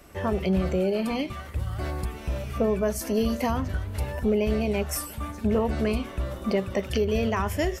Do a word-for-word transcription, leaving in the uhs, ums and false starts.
हम इन्हें दे रहे हैं। तो बस यही था, मिलेंगे नेक्स्ट ब्लॉग में, जब तक के लिए अल्लाह हाफ़िज़।